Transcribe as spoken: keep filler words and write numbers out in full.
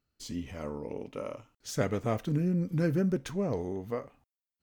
Sea Herald. Sabbath afternoon, November twelfth.